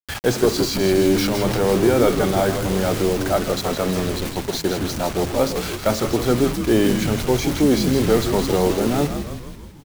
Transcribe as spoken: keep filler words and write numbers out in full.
ეს პროცესი შეუმოწევადია, რადგან არ იქნება ადვილად კარგავს ადამიანებზე ფოკუსირების დაყოფას, განსაკუთრებით იმ შემთხვევაში, თუ ისინი ბევრს მოძრაობენ.